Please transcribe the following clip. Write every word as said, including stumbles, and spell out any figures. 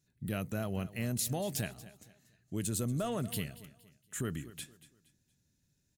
Got that one. And Small Town, which is a Mellencamp tribute.